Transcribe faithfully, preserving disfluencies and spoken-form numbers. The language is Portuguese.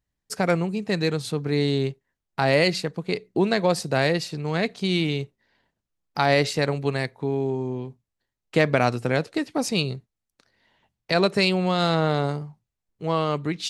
Os caras nunca entenderam sobre a Ashe, é porque o negócio da Ashe não é que a Ashe era um boneco quebrado, tá ligado? Porque, tipo assim, ela tem uma, uma breach